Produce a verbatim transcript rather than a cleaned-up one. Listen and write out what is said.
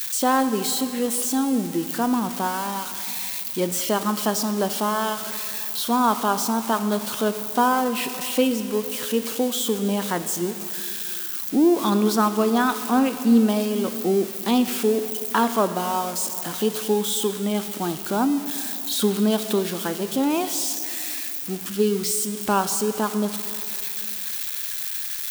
S'il y a des suggestions ou des commentaires, il y a différentes façons de le faire, soit en passant par notre page Facebook Rétro Souvenirs Radio ou en nous envoyant un email au info arobase rétrosouvenir point com, souvenir toujours avec un S. Vous pouvez aussi passer par notre